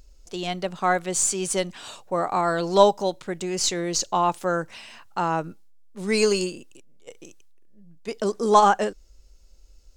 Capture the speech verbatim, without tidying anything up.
the end of harvest season, where our local producers offer um, really a lot